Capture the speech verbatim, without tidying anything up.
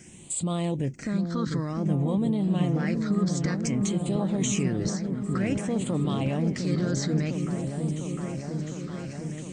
Smile but thankful for all the women in my life who've stepped in to fill her shoes. Grateful for my own kiddos who make